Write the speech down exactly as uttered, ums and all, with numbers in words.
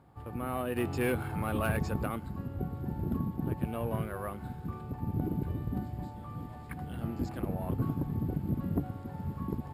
But mile eighty-two, my legs are done. I can no longer run. I'm just gonna walk.